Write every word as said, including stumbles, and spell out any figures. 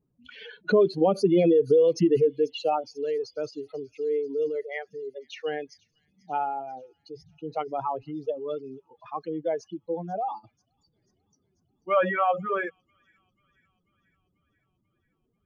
Coach, once again, the ability to hit big shots late, especially from three, Lillard, Anthony, then Trent. Uh, just can you talk about how huge that was and how can you guys keep pulling that off? Well, you know, I was really